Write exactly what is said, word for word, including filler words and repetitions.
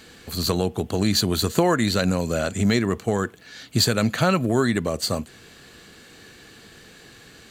If it was the local police, it was authorities, I know that. He made a report. He said, I'm kind of worried about something.